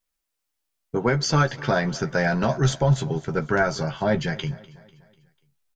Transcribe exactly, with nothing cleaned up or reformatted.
The website claims that they are not responsible for the browser hijacking.